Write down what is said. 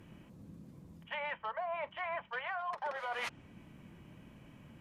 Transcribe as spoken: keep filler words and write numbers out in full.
Cheese for me, cheese for you, everybody.